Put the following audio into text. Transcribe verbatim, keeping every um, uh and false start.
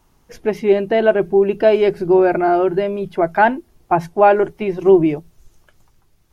Expresidente de la República y exgobernador de Michoacán, Pascual Ortiz Rubio.